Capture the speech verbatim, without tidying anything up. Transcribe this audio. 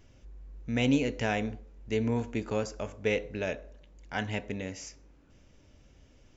many A time they move because of bad blood unhappiness